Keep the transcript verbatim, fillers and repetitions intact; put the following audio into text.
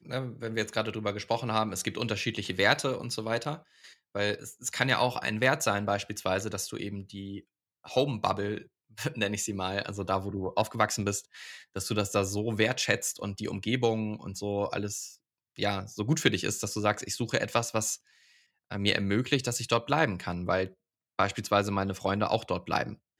ne, wenn wir jetzt gerade drüber gesprochen haben, es gibt unterschiedliche Werte und so weiter, weil es, es kann ja auch ein Wert sein beispielsweise, dass du eben die Home-Bubble, nenne ich sie mal, also da, wo du aufgewachsen bist, dass du das da so wertschätzt und die Umgebung und so alles, ja, so gut für dich ist, dass du sagst, ich suche etwas, was äh, mir ermöglicht, dass ich dort bleiben kann, weil beispielsweise meine Freunde auch dort bleiben.